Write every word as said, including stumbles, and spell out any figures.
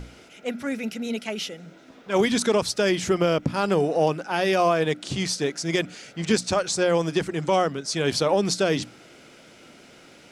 improving communication. Now, we just got off stage from a panel on A I and acoustics. And again, you've just touched there on the different environments, you know, so on the stage,